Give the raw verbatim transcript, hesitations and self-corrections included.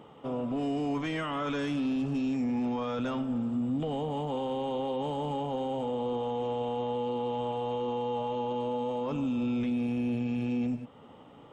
المغضوب عليهم ولا الضالين